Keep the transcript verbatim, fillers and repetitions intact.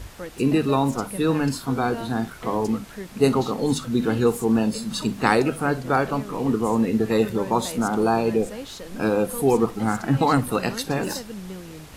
in dit land waar veel mensen van buiten zijn gekomen. Ik denk ook aan ons gebied waar heel veel mensen misschien tijdelijk vanuit het buitenland komen. Er wonen in de regio Wassenaar, Leiden, uh, Voorburg, Den Haag enorm veel expats.